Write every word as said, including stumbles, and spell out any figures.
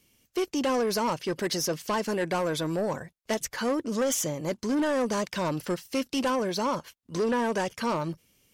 fifty dollars off your purchase of five hundred dollars or more. That's code LISTEN at Blue Nile dot com for fifty dollars off. Blue Nile dot com,